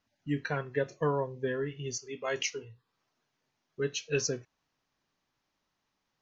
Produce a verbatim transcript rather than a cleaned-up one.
you can get around very easily by train, which is a